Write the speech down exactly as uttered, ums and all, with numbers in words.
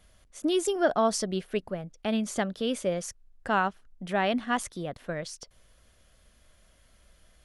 Sneezing will also be frequent and in some cases, cough, dry and husky at first.